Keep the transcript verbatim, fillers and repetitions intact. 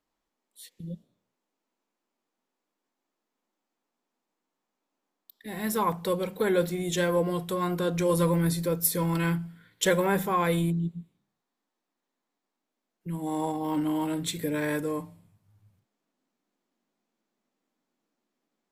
Sì. Eh, esatto, per quello ti dicevo molto vantaggiosa come situazione. Cioè, come fai? No, no, non ci credo.